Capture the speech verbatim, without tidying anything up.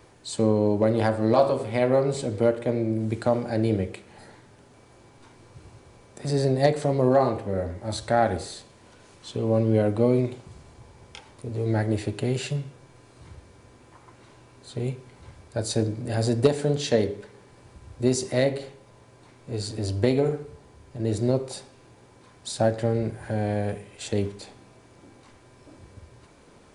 So when you have a lot of herons, a bird can become anemic. This is an egg from a roundworm, Ascaris. So when we are going to do magnification, see, that's a, it has a different shape. This egg is, is bigger and is not citron uh, shaped.